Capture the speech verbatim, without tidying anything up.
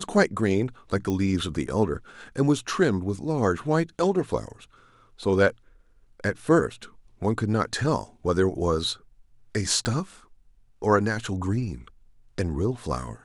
quite green like the leaves of the elder, and was trimmed with large white elderflowers, so that at first one could not tell whether it was a stuff or a natural green and real flower.